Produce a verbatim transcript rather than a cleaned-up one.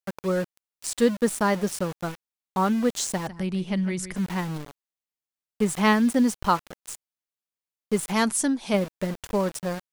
artwork stood beside the sofa, on which sat Lady Henry's companion, his hands in his pockets, his handsome head bent towards her,